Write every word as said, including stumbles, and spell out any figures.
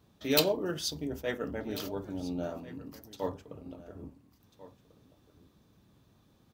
So yeah, what were some of your favourite memories of working on um, Torchwood and Doctor Who?